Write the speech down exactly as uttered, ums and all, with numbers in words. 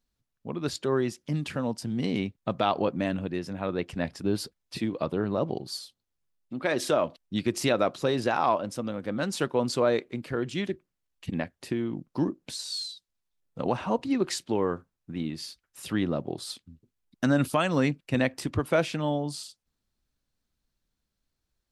What are the stories internal to me about what manhood is and how do they connect to those two other levels? Okay, so you could see how that plays out in something like a men's circle. And so I encourage you to connect to groups that will help you explore these three levels. And then finally, connect to professionals